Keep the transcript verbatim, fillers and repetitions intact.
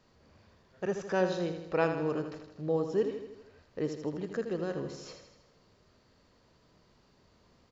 Расскажи про город Мозырь, Республика Беларусь.